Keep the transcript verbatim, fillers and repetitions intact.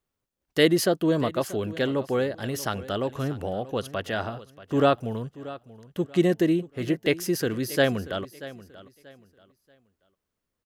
ते दिसा तुवें म्हाका फोन केल्लो पळय आनी सांगतालो खंय भोंवोंक वचपाचें आहा, टुराक म्हुणून, तूं कितें तरी, हेजी टॅक्सी सर्विस जाय म्हणटालो.